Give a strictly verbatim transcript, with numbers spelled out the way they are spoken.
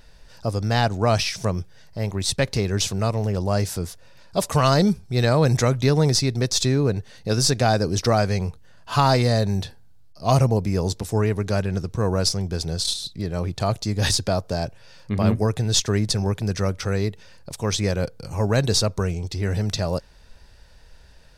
of a mad rush from angry spectators from not only a life of, of crime, you know, and drug dealing, as he admits to. And, you know, this is a guy that was driving high-end automobiles before he ever got into the pro wrestling business. You know, he talked to you guys about that mm-hmm. by working the streets and working the drug trade. Of course, he had a horrendous upbringing, to hear him tell it.